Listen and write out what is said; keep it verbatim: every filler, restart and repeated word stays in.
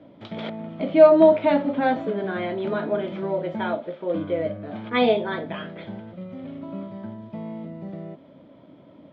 If you're a more careful person than I am, you might want to draw this out before you do it, but I ain't like that.